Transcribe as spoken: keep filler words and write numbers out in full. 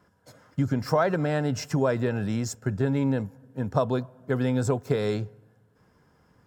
You can try to manage two identities, pretending in, in public everything is okay,